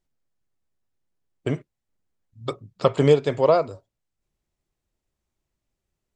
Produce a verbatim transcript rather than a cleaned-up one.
Prim- Da, da primeira temporada?